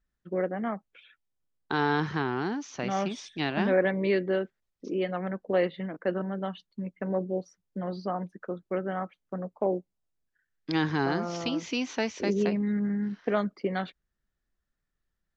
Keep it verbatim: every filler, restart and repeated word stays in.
guardanapos. Aham, sei sim, Nós, quando eu senhora. era miúda e andava no colégio, no- cada uma de nós tinha que ter uma bolsa que nós usávamos aqueles guardanapos de pôr no colo. Aham, sim, Ah, sim, sei, sei, e sei. hum, pronto, e nós